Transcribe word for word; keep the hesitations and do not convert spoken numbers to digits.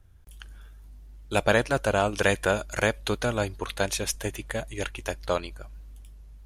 La paret lateral dreta rep tota la importància estètica i arquitectònica.